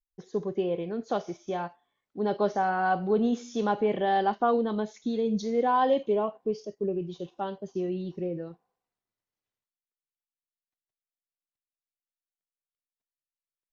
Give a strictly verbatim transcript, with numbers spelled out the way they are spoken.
il suo potere. Non so se sia una cosa buonissima per la fauna maschile in generale, però questo è quello che dice il fantasy, io gli credo.